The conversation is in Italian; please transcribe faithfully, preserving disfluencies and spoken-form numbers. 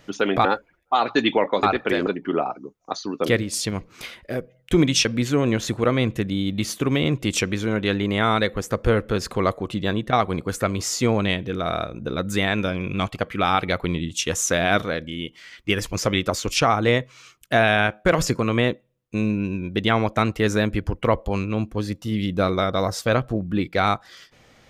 giustamente pa- parte di qualcosa parte. di perimetro di più largo, assolutamente. Chiarissimo. Eh, tu mi dici c'è bisogno sicuramente di, di strumenti, c'è bisogno di allineare questa purpose con la quotidianità, quindi questa missione della, dell'azienda in un'ottica più larga, quindi di C S R, di, di responsabilità sociale, eh, però secondo me mh, vediamo tanti esempi purtroppo non positivi dalla, dalla sfera pubblica